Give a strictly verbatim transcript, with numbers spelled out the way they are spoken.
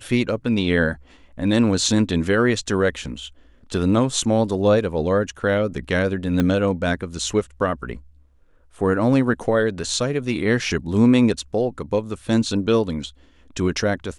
feet up in the air, and then was sent in various directions, to the no small delight of a large crowd that gathered in the meadow back of the Swift property. For it only required the sight of the airship looming its bulk above the fence and buildings to attract a